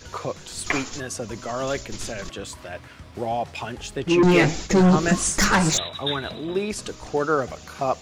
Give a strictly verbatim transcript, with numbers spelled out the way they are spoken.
cooked sweetness of the garlic instead of just that raw punch that you get in hummus. So I want at least a quarter of a cup